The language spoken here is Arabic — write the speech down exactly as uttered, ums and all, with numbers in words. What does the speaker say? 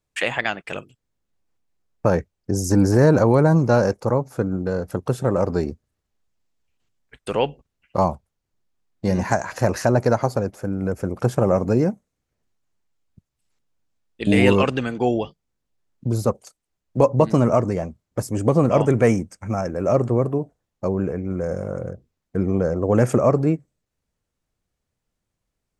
مش اي حاجه عن الكلام ده. طيب الزلزال اولا ده اضطراب في ال- في القشره الارضيه. اضطراب. اه يعني مم. ح- خلخله كده حصلت في ال- في القشره الارضيه. اللي هي الارض من جوه. وبالظبط ب- مم. بطن الارض يعني، بس مش بطن الارض اه. البعيد، احنا ال- الارض برضو، او ال- ال- ال- الغلاف الارضي